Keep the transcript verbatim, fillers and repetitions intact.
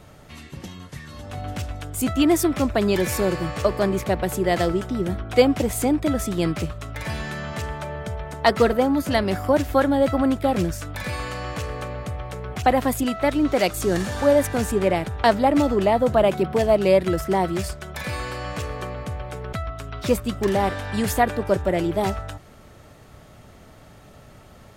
Si tienes un compañero sordo o con discapacidad auditiva, ten presente lo siguiente. Acordemos la mejor forma de comunicarnos. Para facilitar la interacción, puedes considerar hablar modulado para que pueda leer los labios, gesticular y usar tu corporalidad,